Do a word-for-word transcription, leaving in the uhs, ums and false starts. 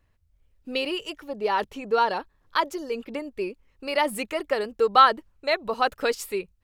ਮੇਰੇ ਇੱਕ ਵਿਦਿਆਰਥੀ ਦੁਆਰਾ ਅੱਜ ਲਿੰਕਡਇਨ 'ਤੇ ਮੇਰਾ ਜ਼ਿਕਰ ਕਰਨ ਤੋਂ ਬਾਅਦ ਮੈਂ ਬਹੁਤ ਖੁਸ਼ ਸੀ।